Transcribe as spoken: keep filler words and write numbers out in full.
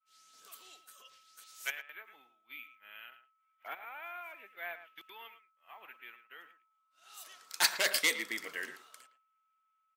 Man, that move weak, man. Ah, you grab do him. I would have did him dirty. I can't do people dirty.